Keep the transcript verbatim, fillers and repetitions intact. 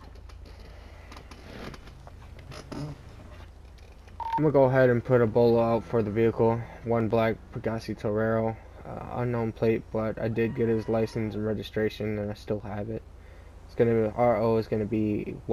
I'm gonna go ahead and put a bolo out for the vehicle. One black Pegassi Torero, uh, unknown plate, but I did get his license and registration, and I still have it. It's gonna be, R O is gonna be